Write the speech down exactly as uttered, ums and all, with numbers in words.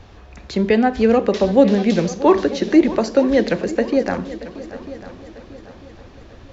Чемпионат Европы по водным видам спорта четыре по сто метров эстафета.